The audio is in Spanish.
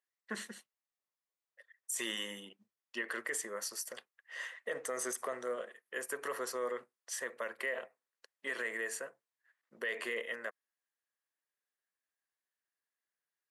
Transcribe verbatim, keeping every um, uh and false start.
Sí, yo creo que sí va a asustar. Entonces, cuando este profesor se parquea y regresa, ve que en la